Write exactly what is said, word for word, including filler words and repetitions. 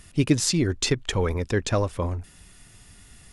He could see her tiptoeing at their telephone.